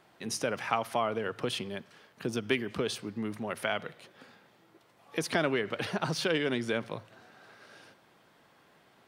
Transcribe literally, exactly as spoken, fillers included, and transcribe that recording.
instead of how far they were pushing it, because a bigger push would move more fabric. It's kind of weird, but I'll show you an example.